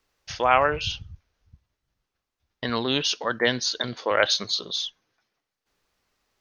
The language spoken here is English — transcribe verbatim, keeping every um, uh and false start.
Flowers in loose or dense inflorescences.